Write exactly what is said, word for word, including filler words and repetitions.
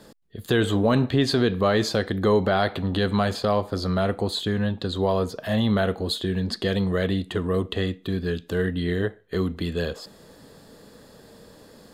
If there's one piece of advice I could go back and give myself as a medical student, as well as any medical students getting ready to rotate through their third year, it would be this.